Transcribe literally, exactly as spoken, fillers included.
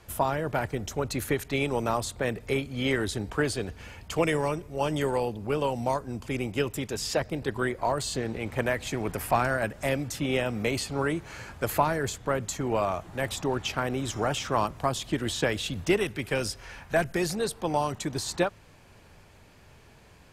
Fire back in twenty fifteen will now spend eight years in prison. twenty-one-year-old Willow Martin pleading guilty to second-degree arson in connection with the fire at M T M Masonry. The fire spread to a next-door Chinese restaurant. Prosecutors say she did it because that business belonged to the step